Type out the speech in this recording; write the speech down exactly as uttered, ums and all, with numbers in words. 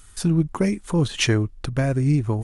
so with great fortitude to bear the evil